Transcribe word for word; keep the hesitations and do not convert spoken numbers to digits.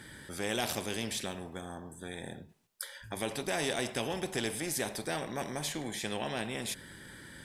ואלה החברים שלנו גם, ו... אבל אתה יודע, היתרון בטלוויזיה, אתה יודע, משהו שנורא מעניין,